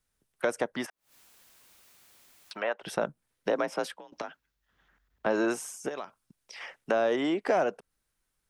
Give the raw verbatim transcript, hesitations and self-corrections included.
Por causa que a pista metros, sabe? Daí é mais fácil de contar. Mas às vezes, sei lá. Daí, cara,